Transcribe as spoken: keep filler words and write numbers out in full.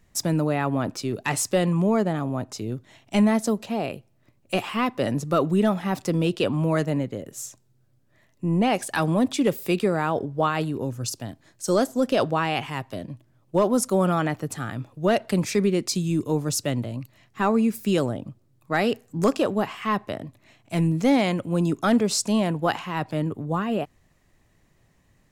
spend the way I want to. I spend more than I want to, and that's okay. It happens, but we don't have to make it more than it is. Next, I want you to figure out why you overspent. So let's look at why it happened. What was going on at the time? What contributed to you overspending? How are you feeling, right? Look at what happened. And then when you understand what happened, why it